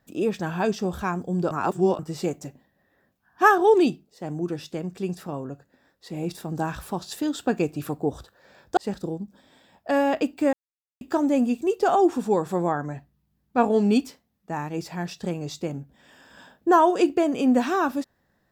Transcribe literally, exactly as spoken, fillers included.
die eerst naar huis zou gaan om de afwoorden te zetten. Ha, Ronnie, zijn moeders stem klinkt vrolijk. Ze heeft vandaag vast veel spaghetti verkocht. Dat zegt Ron. Uh, ik, uh, ik kan denk ik niet de oven voor verwarmen. Waarom niet? Daar is haar strenge stem. Nou, ik ben in de haven